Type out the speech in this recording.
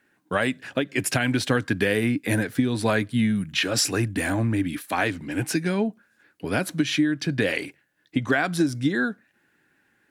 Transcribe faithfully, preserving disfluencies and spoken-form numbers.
right? Like it's time to start the day and it feels like you just laid down maybe five minutes ago. Well, that's Bashir today. He grabs his gear